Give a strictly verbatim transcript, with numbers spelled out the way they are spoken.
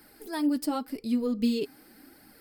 Language Talk, you will be